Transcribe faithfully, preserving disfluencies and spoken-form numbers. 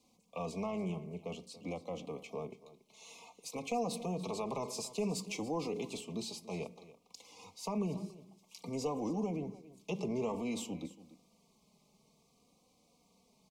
знанием, мне кажется, для каждого человека. Сначала стоит разобраться с тем, из чего же эти суды состоят. Самый низовой уровень – это мировые суды.